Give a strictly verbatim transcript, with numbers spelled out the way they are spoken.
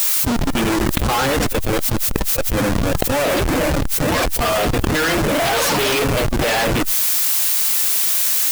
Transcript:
five, the versus the hearing capacity of that is